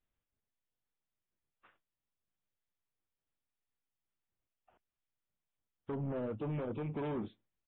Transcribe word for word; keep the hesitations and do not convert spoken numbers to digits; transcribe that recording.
توم توم توم كروز.